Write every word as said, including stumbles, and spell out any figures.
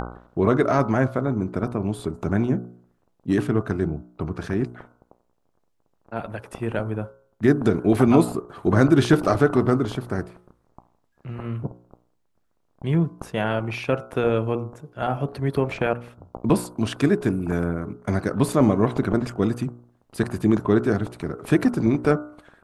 والراجل قعد معايا فعلا من تلاتة ونص ل تمانية يقفل واكلمه، انت متخيل؟ لا ده كتير قوي ده. جدا. وفي النص اه. وبهندل الشيفت، على فكره بهندل الشيفت عادي. مم. ميوت يعني مش شرط هولد، احط ميوت وهو مش هيعرف. بص مشكله ال انا ك- بص لما رحت كمان الكواليتي، مسكت تيم الكواليتي، عرفت كده فكره ان انت